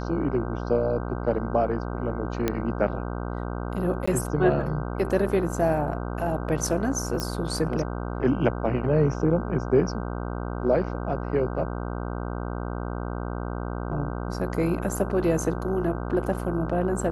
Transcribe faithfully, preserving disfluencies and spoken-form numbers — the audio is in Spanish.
sexo y le gusta tocar en bares por la noche guitarra. Pero es, Este man, man, ¿qué te refieres a, a personas, a sus las- empleados? el- la página de Instagram es de eso. Life at Geotap. O sea que hasta podría ser como una plataforma para lanzar